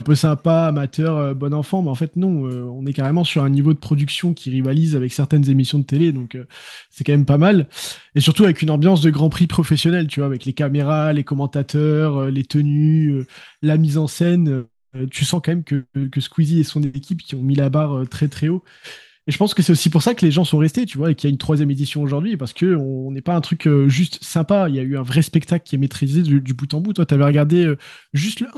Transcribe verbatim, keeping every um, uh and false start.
un peu sympa, amateur, euh, bon enfant, mais en fait non, euh, on est carrément sur un niveau de production qui rivalise avec certaines émissions de télé, donc euh, c'est quand même pas mal. Et surtout avec une ambiance de Grand Prix professionnel, tu vois, avec les caméras, les commentateurs, euh, les tenues, euh, la mise en scène. Euh, tu sens quand même que, que Squeezie et son équipe qui ont mis la barre euh, très très haut. Et je pense que c'est aussi pour ça que les gens sont restés, tu vois, et qu'il y a une troisième édition aujourd'hui, parce que on n'est pas un truc euh, juste sympa. Il y a eu un vrai spectacle qui est maîtrisé du, du bout en bout. Toi, t'avais regardé euh, juste le